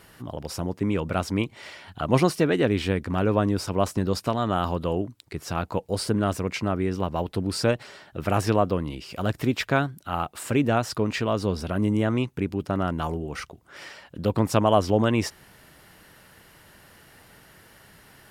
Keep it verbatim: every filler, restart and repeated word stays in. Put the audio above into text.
alebo samotnými obrazmi. A možno ste vedeli, že k maľovaniu sa vlastne dostala náhodou, keď sa ako osemnásťročná viezla v autobuse, vrazila do nich električka a Frida skončila so zraneniami pripútaná na lôžku. Dokonca mala zlomený